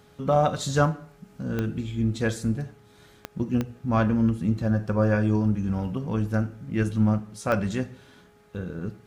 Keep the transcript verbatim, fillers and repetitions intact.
daha açacağım e, bir gün içerisinde. Bugün malumunuz internette bayağı yoğun bir gün oldu. O yüzden yazılıma sadece e,